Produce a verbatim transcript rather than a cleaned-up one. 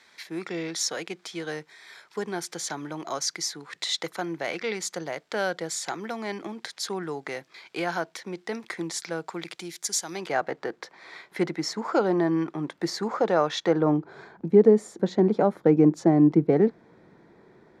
Vögel, Säugetiere wurden aus der Sammlung ausgesucht. Stefan Weigel ist der Leiter der Sammlungen und Zoologe. Er hat mit dem Künstlerkollektiv zusammengearbeitet. Für die Besucherinnen und Besucher der Ausstellung wird es wahrscheinlich aufregend sein, die Welt